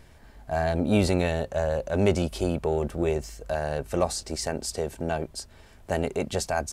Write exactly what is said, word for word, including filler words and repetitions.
Um, using a, a, a MIDI keyboard with uh, velocity sensitive notes, then it, it just adds